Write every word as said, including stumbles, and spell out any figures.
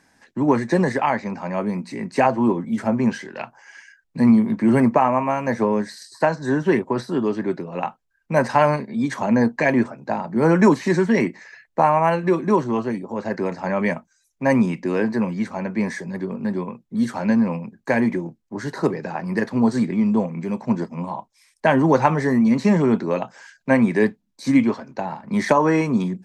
如果是真的是二型糖尿病，家家族有遗传病史的，那你比如说你爸爸妈妈那时候三四十岁或四十多岁就得了，那他遗传的概率很大。比如说六七十岁，爸爸妈妈六六十多岁以后才得了糖尿病，那你得这种遗传的病史，那就那就遗传的那种概率就不是特别大。你再通过自己的运动，你就能控制很好。但如果他们是年轻的时候就得了，那你的几率就很大。你稍微你